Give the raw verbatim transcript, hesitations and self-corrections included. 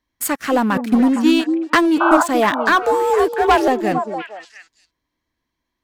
आसा खालामाखैमोन दि आंनि खरसाया आबुङै कभार जागोन।